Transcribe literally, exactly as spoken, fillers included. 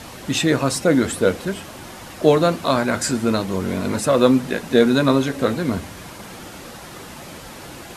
bir şey hasta göstertir. Oradan ahlaksızlığına doğru yani. Mesela adamı devreden alacaklar değil mi?